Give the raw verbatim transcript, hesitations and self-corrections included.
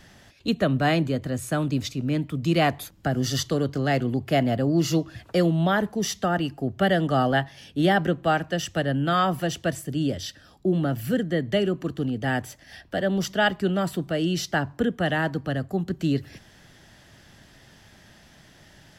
E também de atração de investimento direto. Para o gestor hoteleiro Lucane Araújo, é um marco histórico para Angola e abre portas para novas parcerias, uma verdadeira oportunidade para mostrar que o nosso país está preparado para competir